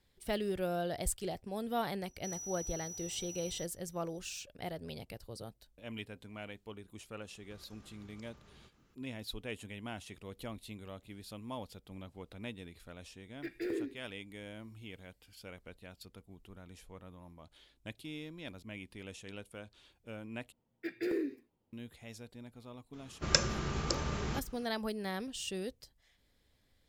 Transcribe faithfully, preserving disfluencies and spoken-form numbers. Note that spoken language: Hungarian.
felülről ez ki lett mondva, ennek, ennek volt jelentősége, és ez, ez valós eredményeket hozott. Említettünk már egy politikus feleséget, Sun Qinglinget. Néhány szót ejtsünk egy másikról, Jiang Qingről, aki viszont Mao Zedongnak volt a negyedik felesége, és aki elég uh, hírhedt szerepet játszott a kulturális forradalomban. Neki milyen az megítélése, illetve uh, neki nők helyzetének az alakulása? Azt mondanám, hogy nem, sőt,